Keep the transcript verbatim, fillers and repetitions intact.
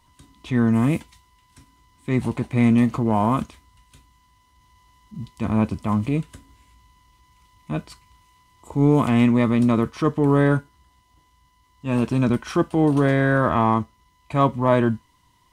Tyrannite, Faithful Companion, Koala. That's a donkey. That's cool. And we have another triple rare. Yeah, that's another triple rare. Uh, Kelp Rider